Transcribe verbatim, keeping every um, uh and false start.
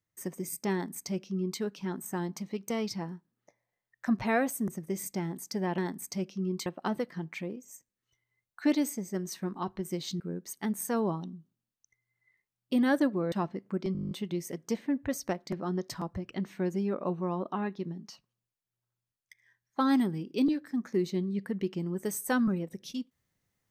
of this stance taking into account scientific data, comparisons of this stance to that stance taking into account of other countries, criticisms from opposition groups, and so on. In other words, the topic would introduce a different perspective on the topic and further your overall argument. Finally, in your conclusion, you could begin with a summary of the key